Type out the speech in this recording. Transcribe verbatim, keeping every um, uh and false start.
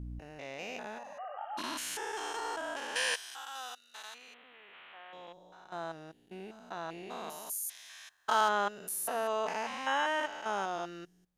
Um, um, um, so I had, um,